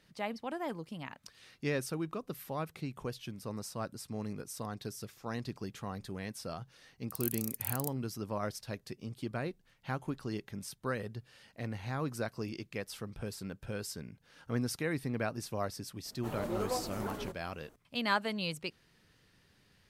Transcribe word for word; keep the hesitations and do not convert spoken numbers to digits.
James, what are they looking at? Yeah, so we've got the five key questions on the site this morning that scientists are frantically trying to answer, including how long does the virus take to incubate, how quickly it can spread, and how exactly it gets from person to person. I mean, the scary thing about this virus is we still don't know so much about it. In other news, big